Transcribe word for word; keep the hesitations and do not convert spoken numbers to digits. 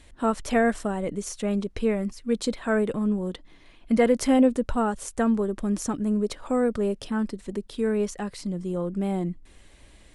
Half terrified at this strange appearance, Richard hurried onward, and at a turn of the path stumbled upon something which horribly accounted for the curious action of the old man.